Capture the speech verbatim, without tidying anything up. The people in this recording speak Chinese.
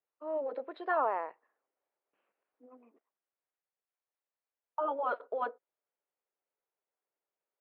哦，我都不知道哎。嗯。哦，我我